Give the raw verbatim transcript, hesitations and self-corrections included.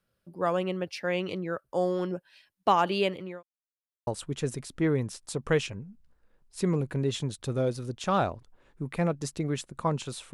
growing and maturing in your own body and in your else which has experienced suppression, similar conditions to those of the child, who cannot distinguish the conscious from